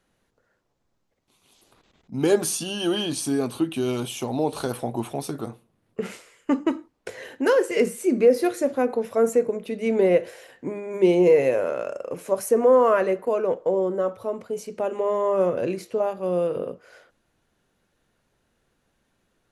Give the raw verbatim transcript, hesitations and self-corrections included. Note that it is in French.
Même si, oui, c'est un truc euh, sûrement très franco-français, quoi. Non, c'est- si, bien sûr, c'est franco-français, comme tu dis, mais, mais euh, forcément, à l'école, on, on apprend principalement euh, l'histoire. euh,